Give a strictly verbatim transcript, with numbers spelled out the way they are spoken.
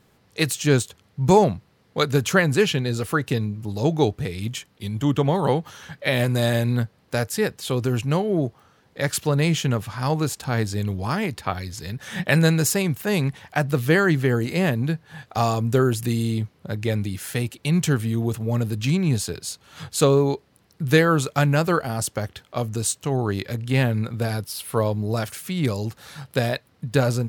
It's just, boom. Well, the transition is a freaking logo page into tomorrow, and then that's it. So there's no explanation of how this ties in, why it ties in. And then the same thing at the very, very end, um, there's the, again, the fake interview with one of the geniuses. So there's another aspect of the story, again, that's from left field that doesn't